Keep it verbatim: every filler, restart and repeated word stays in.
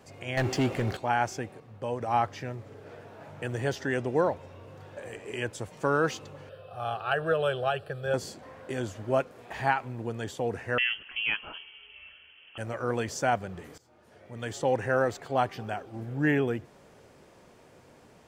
Antique and classic boat auction in the history of the world. It's a first. Uh, I really liken this is what happened when they sold Harris in the early seventies. When they sold Harris Collection, that really